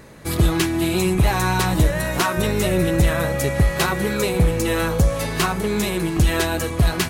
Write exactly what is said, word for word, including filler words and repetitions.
Не глядя, обними меня, ты обними меня, обними меня до конца.